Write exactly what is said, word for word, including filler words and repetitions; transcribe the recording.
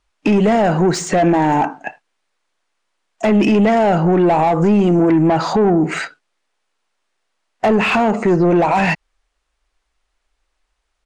إله السماء، الإله العظيم المخوف، الحافظ العهد